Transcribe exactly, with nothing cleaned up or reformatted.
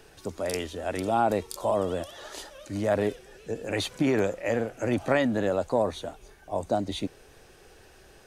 questo paese, arrivare, correre, pigliare eh, respiro e riprendere la corsa a ottantacinque.